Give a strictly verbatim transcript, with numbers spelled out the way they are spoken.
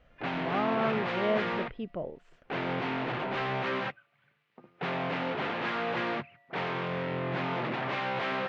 Long live the peoples.